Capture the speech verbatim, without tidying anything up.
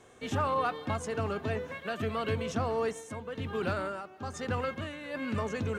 Michaud a passé dans le pré, la jument de Michaud et son petit poulain a passé dans le pré et mangé tout le